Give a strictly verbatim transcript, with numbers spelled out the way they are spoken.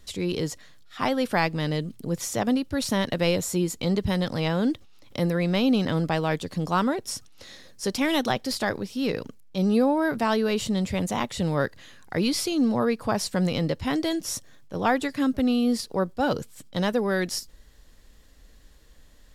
industry is highly fragmented, with seventy percent of A S Cs independently owned and the remaining owned by larger conglomerates. So, Taryn, I'd like to start with you. In your valuation and transaction work, are you seeing more requests from the independents, the larger companies, or both? In other words,